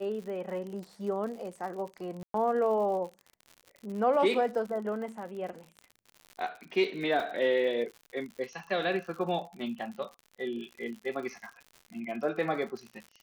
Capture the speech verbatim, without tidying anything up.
de religión es algo que no lo, no lo suelto de lunes a viernes. Ah, que, mira, eh, empezaste a hablar y fue como, me encantó el, el tema que sacaste, me encantó el tema que pusiste.